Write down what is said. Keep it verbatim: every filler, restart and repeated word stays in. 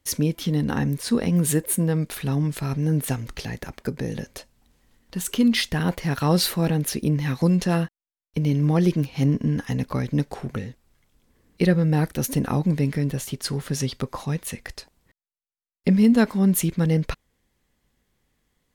Das Mädchen in einem zu eng sitzenden, pflaumenfarbenen Samtkleid abgebildet. Das Kind starrt herausfordernd zu ihnen herunter, in den molligen Händen eine goldene Kugel. Eda bemerkt aus den Augenwinkeln, dass die Zofe sich bekreuzigt. Im Hintergrund sieht man den